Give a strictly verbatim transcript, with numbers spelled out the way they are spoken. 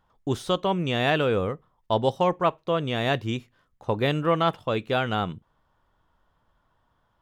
উচ্চতম ন্যায়ালয়ৰ অৱসৰপ্ৰাপ্ত ন্যায়াধীশ খগেন্দ্ৰ নাথ শইকীয়াৰ নাম